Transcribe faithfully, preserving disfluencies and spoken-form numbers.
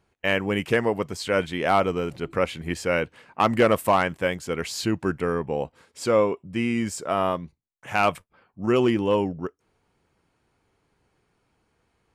And when he came up with the strategy out of the depression, he said, I'm going to find things that are super durable. So these um, have really low